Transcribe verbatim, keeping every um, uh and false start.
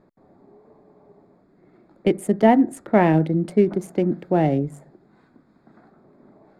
It's a dense crowd in two distinct ways.